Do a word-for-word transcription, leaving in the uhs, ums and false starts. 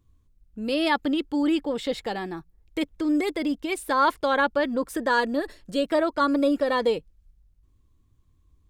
में अपनी पूरी कोशश करा ना, ते तुं'दे तरीके साफ तौरा पर नुक्सदार न जेकर ओह् कम्म नेईं करा दे।